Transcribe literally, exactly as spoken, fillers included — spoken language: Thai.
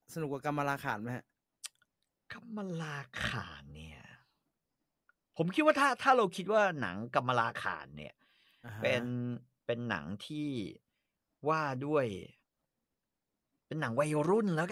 สนุกกว่ากำมะลาขานไหมฮะกำมะลาขานเนี่ยผมคิดว่าถ้าถ้าเราคิดว่าหนังกำมะลาขานเนี่ย uh-huh. เป็นเป็นหนังที่ว่าด้วยเป็นหนังวัยรุ่นแล้ว